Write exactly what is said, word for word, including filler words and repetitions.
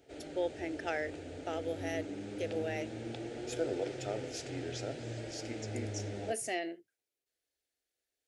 bullpen card, bobblehead, giveaway. You spent a lot of time with the Skeeters, huh? Skeet Skeets. Listen,